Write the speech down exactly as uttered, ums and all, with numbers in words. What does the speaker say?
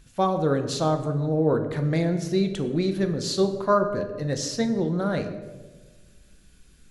Father and sovereign Lord commands thee to weave him a silk carpet in a single night.